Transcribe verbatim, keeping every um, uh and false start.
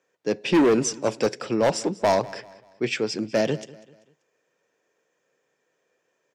the appearance of that colossal bulk which was embedded